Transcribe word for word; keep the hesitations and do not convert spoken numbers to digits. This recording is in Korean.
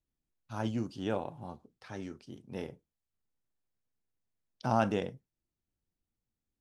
다육이요. 어, 다육이. 네. 아, 네.